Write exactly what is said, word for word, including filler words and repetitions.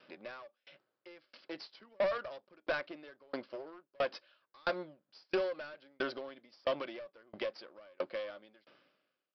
Now, if it's too hard, I'll put it back in there going forward, but I'm still imagining there's going to be somebody out there who gets it right, okay? I mean, there's